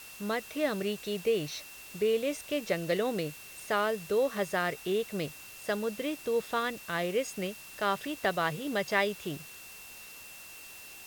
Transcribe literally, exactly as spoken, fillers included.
मध्य अमरीकी देश, बेलिज़ के जंगलों में, साल दो हज़ार एक में, समुद्री तूफ़ान आइरिस ने काफ़ी तबाही मचाई थी.